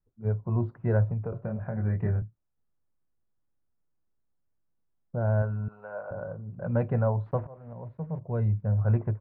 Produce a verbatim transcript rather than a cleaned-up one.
فلوس كتير عشان تقدر تعمل حاجة زي كده. فالأماكن أو السفر، هو السفر كويس يعني، خليك